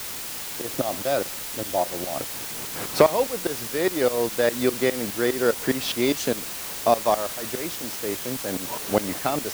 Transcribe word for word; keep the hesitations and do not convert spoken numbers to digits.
if not better, than bottled water. So I hope with this video that you'll gain a greater appreciation of our hydration stations, and when you come to